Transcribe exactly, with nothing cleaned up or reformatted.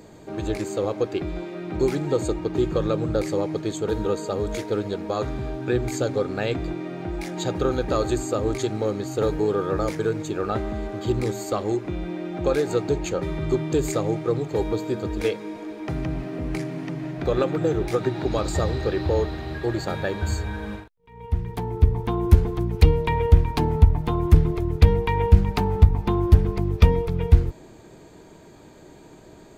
BJD सभापति गोविंद शतपथी, कर्लामुंडा सभापति सुरेंद्र साहू, चित्तरंजन बाग, प्रेम सागर नायक, छात्र नेता अजित साहू, चिन्मय मिश्र, गौर राणा, बिरंची राणा, घिन्नु साहू, कॉलेज अध्यक्ष गुप्तेश साहू प्रमुख उपस्थित थिले। कर्लामुंडा प्रदीप कुमार साहू रिपोर्ट, ओडिशा टाइम्स।